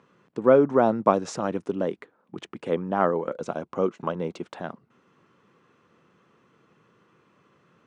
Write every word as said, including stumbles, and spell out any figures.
The road ran by the side of the lake, which became narrower as I approached my native town.